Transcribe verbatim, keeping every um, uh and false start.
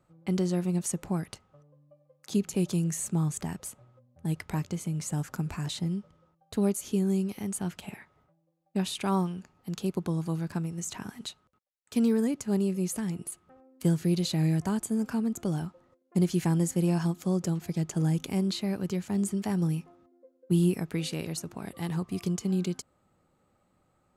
and deserving of support. Keep taking small steps, like practicing self-compassion towards healing and self-care. You're strong and capable of overcoming this challenge. Can you relate to any of these signs? Feel free to share your thoughts in the comments below. And if you found this video helpful, don't forget to like and share it with your friends and family. We appreciate your support and hope you continue to